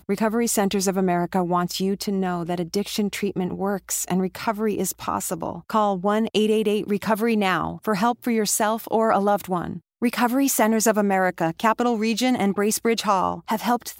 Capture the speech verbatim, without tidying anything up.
Recovery Centers of America wants you to know that addiction treatment works and recovery is possible. Call one eight eight eight recovery now for help for yourself or a loved one. Recovery Centers of America, Capital Region and Bracebridge Hall have helped